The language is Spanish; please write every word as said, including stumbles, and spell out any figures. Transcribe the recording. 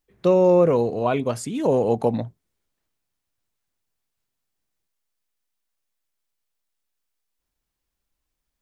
sector o, o algo así, o, o cómo?